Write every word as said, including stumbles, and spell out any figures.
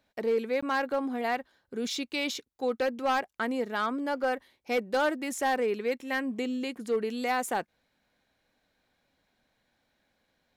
रेल्वेमार्ग म्हळ्यार ऋषिकेश, कोटद्वार आनी रामनगर हे दर दिसा रेल्वेंतल्यान दिल्लीक जोडिल्ले आसात.